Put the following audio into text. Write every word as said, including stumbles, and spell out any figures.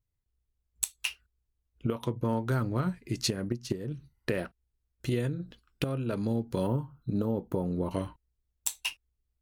Luoko bongo gangwa I ceng abicel tek pien tol lamo bongo nongo opong woko.